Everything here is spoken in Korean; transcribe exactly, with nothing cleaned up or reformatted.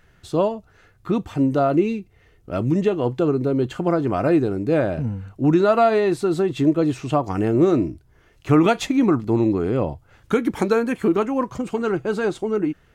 그래서 그 판단이 문제가 없다 그런다면 처벌하지 말아야 되는데 음. 우리나라에 있어서 지금까지 수사 관행은 결과 책임을 도는 거예요. 그렇게 판단했는데 결과적으로 큰 손해를 회사에 손해를